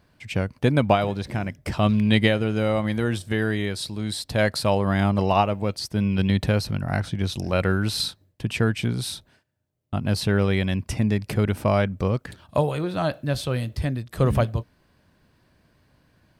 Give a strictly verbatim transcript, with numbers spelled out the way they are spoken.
Chuck, didn't the Bible just kind of come together, though? I mean, there's various loose texts all around. A lot of what's in the New Testament are actually just letters to churches, not necessarily an intended codified book. Oh, it was not necessarily an intended codified mm-hmm. book.